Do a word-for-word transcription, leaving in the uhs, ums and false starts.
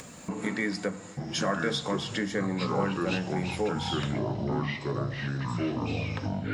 It is the shortest constitution in the world currently in force.